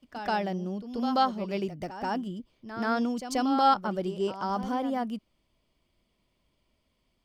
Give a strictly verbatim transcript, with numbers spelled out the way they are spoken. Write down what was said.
ಕಾಳನ್ನು ತುಂಬಾ ಹೊಗಳಿದ್ದಕ್ಕಾಗಿ ನಾನು ಚಂಬಾ ಅವರಿಗೆ ಆಭಾರಿಯಾಗಿ